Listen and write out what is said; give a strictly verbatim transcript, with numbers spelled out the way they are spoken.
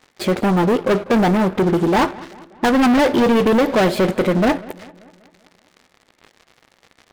ചേർത്താൽ മതി, ഒട്ടും തന്നെ ഒട്ടിപ്പിടിക്കില്ല. അപ്പൊ നമ്മൾ ഈ രീതിയിൽ കുഴച്ചെടുത്തിട്ടുണ്ട്.